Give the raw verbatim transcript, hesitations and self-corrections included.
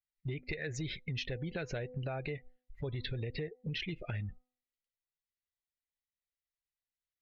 legte er sich in stabiler Seitenlage vor die Toilette und schlief ein.